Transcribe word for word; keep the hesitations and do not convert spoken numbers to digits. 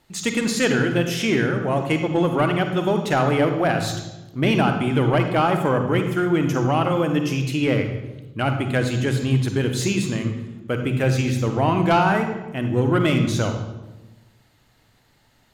It's to consider that Scheer, while capable of running up the vote tally out west, may not be the right guy for a breakthrough in Toronto and the G T A, not because he just needs a bit of seasoning, but because he's the wrong guy and will remain so.